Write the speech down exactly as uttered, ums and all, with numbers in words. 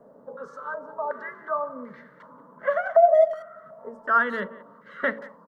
The size of our ding dong. It's tiny.